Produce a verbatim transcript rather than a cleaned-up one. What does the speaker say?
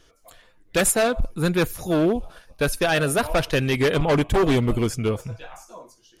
Deshalb sind wir froh, dass wir eine Sachverständige im Auditorium begrüßen dürfen.